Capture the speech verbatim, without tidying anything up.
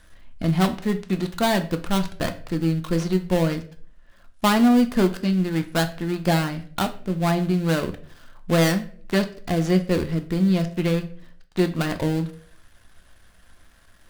and helped her to describe the prospect to the inquisitive boys, finally coaxing the refractory Guy up the winding road, where, just as if it had been yesterday, stood my old